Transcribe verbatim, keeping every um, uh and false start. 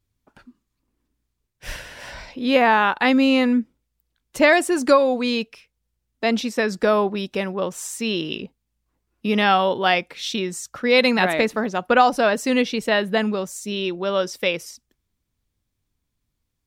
Yeah, I mean, Tara says go a week, then she says go a week and we'll see. You know, like she's creating that right. space for herself. But also, as soon as she says, then we'll see, Willow's face